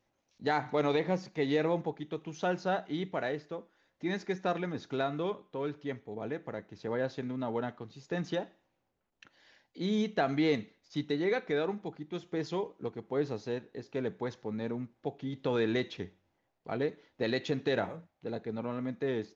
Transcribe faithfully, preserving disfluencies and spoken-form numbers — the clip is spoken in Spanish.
Ya, bueno, dejas que hierva un poquito tu salsa y para esto tienes que estarle mezclando todo el tiempo, ¿vale? Para que se vaya haciendo una buena consistencia. Y también, si te llega a quedar un poquito espeso, lo que puedes hacer es que le puedes poner un poquito de leche, ¿vale? De leche entera, Ya, de la que normalmente es-